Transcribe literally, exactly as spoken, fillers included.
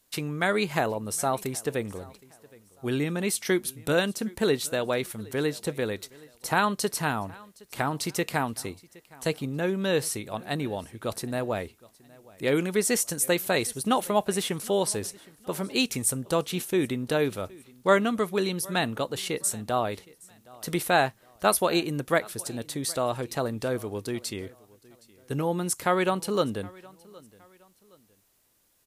merry hell on the southeast of England. William and his troops burnt and pillaged their way from village to village, town to town, county to county, taking no mercy on anyone who got in their way. The only resistance they faced was not from opposition forces, but from eating some dodgy food in Dover, where a number of William's men got the shits and died. To be fair, that's what eating the breakfast in a two-star hotel in Dover will do to you. The Normans carried on to London,